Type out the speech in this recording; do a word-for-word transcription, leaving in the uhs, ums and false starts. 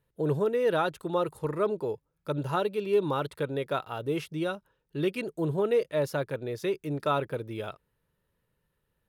उन्होंने राजकुमार खुर्रम को कंधार के लिए मार्च करने का आदेश दिया, लेकिन उन्होंने ऐसा करने से इनकार कर दिया।